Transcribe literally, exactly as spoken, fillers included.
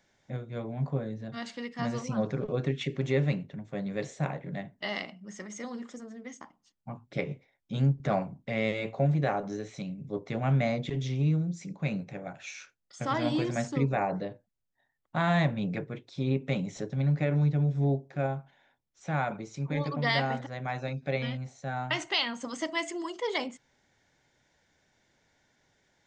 Eu vi alguma coisa. Eu acho que ele Mas casou assim, lá. outro, outro tipo de evento, não foi aniversário, né? É, você vai ser o único fazendo aniversário. Ok. Então, é, convidados, assim, vou ter uma média de uns cinquenta, eu acho. Pra Só fazer uma coisa mais isso? privada. Ah, amiga, porque, pensa, eu também não quero muita muvuca, sabe? O Cinquenta lugar é convidados, apertado, aí mais a né? imprensa. Mas pensa, você conhece muita gente.